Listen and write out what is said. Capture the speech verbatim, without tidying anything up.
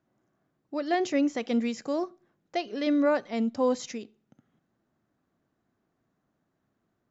Woodlands Ring Secondary School Teck Lim Road and Toh Street